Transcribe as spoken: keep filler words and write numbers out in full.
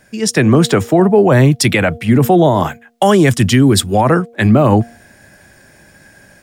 The easiest and most affordable way to get a beautiful lawn. All you have to do is water and mow,